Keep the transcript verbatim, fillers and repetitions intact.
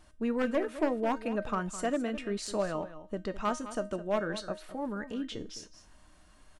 We were therefore walking upon sedimentary soil, the deposits of the waters of former ages.